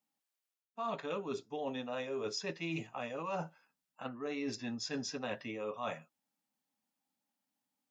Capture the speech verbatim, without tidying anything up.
Parker was born in Iowa City, Iowa, and raised in Cincinnati, Ohio.